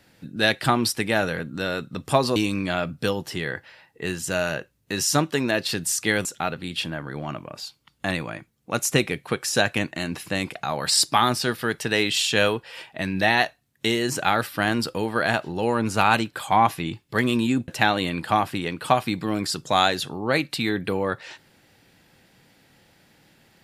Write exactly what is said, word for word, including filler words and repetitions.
that comes together. The the puzzle being uh, built here is uh, is something that should scare us out of each and every one of us. Anyway, let's take a quick second and thank our sponsor for today's show, and that is our friends over at Lorenzotti Coffee, bringing you Italian coffee and coffee brewing supplies right to your door.